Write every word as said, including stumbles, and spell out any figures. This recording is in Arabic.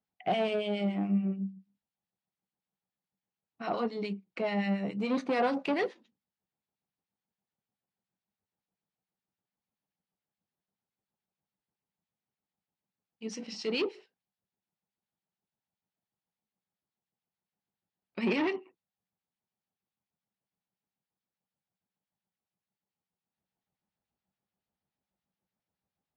آمم هاقول لِك ادّيني اختيارات كده. يوسف الشريف؟ بجد؟